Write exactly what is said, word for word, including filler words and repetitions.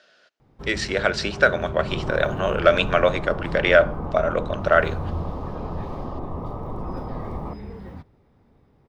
que si es alcista como es bajista, digamos, ¿no? La misma lógica aplicaría para lo contrario.